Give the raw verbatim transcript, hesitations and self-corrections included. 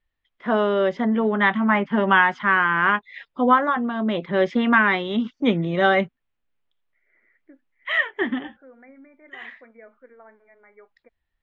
เธอฉันรู้นะทำไมเธอมาช้าเพราะว่าลอนเมอร์เมดเธอใช่ไหมอย่างนี้เลย ก็คือไม่ไม่ได้รอนคนเดียวคือรอนกันมายกแก๊ง